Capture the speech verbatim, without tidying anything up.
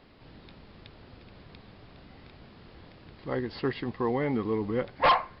It's like it's searching for wind a little bit.